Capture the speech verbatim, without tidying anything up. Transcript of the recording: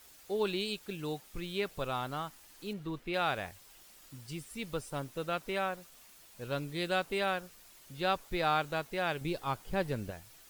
होली इक लोकप्रिय पराना हिंदू तेहार ऐ जिस्सी बसंत दा तेहार, रंगें दा तेहार जां प्यार दा तेहार बी आखेआ जंदा ऐ।